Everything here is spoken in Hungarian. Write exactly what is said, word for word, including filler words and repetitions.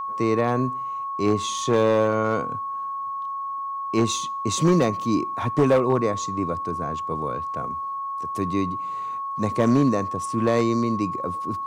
téren, és, és, és mindenki, hát például óriási divatozásban voltam. Tehát, hogy, hogy nekem mindent a szüleim mindig